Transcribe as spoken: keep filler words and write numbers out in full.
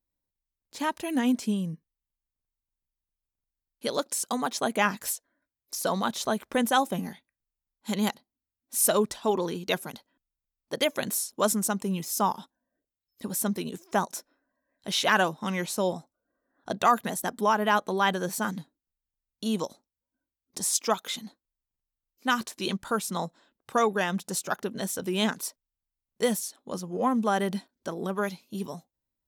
Chapter nineteen. He looked so much like Ax, so much like Prince Elfangor, and yet so totally different. The difference wasn't something you saw. It was something you felt. A shadow on your soul. A darkness that blotted out the light of the sun. Evil. Destruction. Not the impersonal, programmed destructiveness of the ants. This was warm-blooded, deliberate evil.